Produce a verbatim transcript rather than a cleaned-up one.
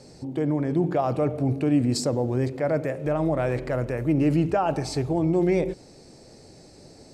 non educato dal punto di vista proprio del karate, della morale del karate. Quindi evitate, secondo me,